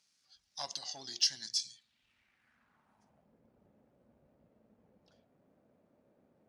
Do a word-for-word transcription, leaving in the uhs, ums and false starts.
of the Holy Trinity.